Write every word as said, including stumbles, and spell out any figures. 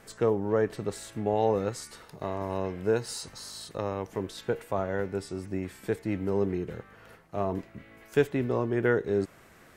Let's go right to the smallest. Uh, this uh, from Spitfire, this is the fifty millimeter. Um, fifty millimeter is